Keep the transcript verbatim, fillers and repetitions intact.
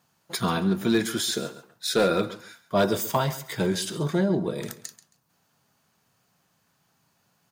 At one time the village was ser served by the Fife Coast Railway.